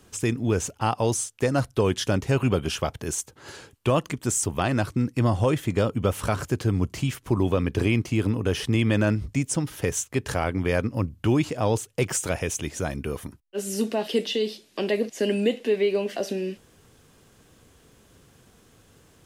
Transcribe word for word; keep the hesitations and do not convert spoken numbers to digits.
aus den U S A aus, der nach Deutschland herübergeschwappt ist. Dort gibt es zu Weihnachten immer häufiger überfrachtete Motivpullover mit Rentieren oder Schneemännern, die zum Fest getragen werden und durchaus extra hässlich sein dürfen. Das ist super kitschig und da gibt es so eine Mitbewegung aus dem